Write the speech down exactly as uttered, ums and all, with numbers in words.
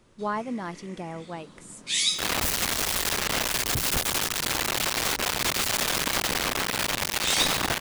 Why the nightingale wakes.